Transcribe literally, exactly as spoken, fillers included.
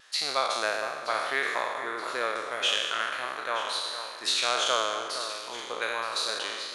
Team up there by three o'clock we will clear the depression and count the dogs, discharge dogs, and we put them on our sledges.